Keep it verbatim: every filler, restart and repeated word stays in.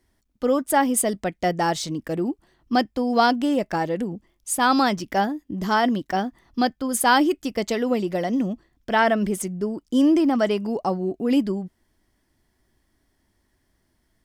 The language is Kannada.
ಪ್ರೋತ್ಸಾಹಿಸಲ್ಪಟ್ಟ ದಾರ್ಶನಿಕರು ಮತ್ತು ವಾಗ್ಗೇಯಕಾರರು ಸಾಮಾಜಿಕ, ಧಾರ್ಮಿಕ ಮತ್ತು ಸಾಹಿತ್ಯಿಕ ಚಳುವಳಿಗಳನ್ನು ಪ್ರಾರಂಭಿಸಿದ್ದು ಇಂದಿನವರೆಗೂ ಅವು ಉಳಿದು